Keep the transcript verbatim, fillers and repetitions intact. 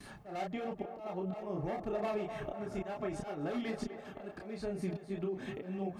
તલાટીઓનો પોતાના હોદ્દાનો રોફ લગાવી અને સીધા પૈસા લઈ લે છે અને કમિશન સીધું સીધું એમનું